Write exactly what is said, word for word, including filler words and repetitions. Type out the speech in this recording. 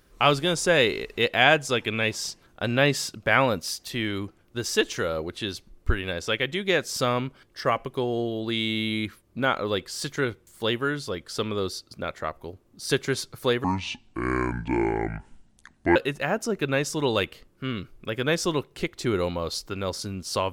I was gonna say it adds like a nice a nice balance to the Citra, which is pretty nice. Like I do get some tropically, not like Citra flavors, like some of those not tropical citrus flavors, and um, but it adds like a nice little like hmm, like a nice little kick to it almost. The Nelson Sauvignon